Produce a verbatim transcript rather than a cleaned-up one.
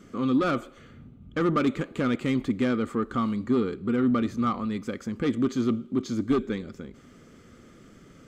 on the left, everybody c- kind of came together for a common good, but everybody's not on the exact same page, which is a which is a good thing, I think.